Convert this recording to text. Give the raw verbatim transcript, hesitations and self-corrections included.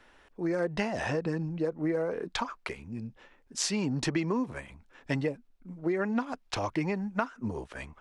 We are dead, and yet we are talking, and seem to be moving, and yet we are not talking and not moving.